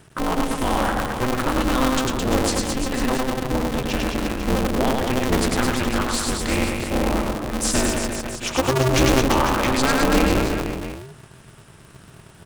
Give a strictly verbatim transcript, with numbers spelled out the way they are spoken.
gone far when coming out towards his physical religion, who walked into his counting house the day before, and said, "Scrooge, you are exactly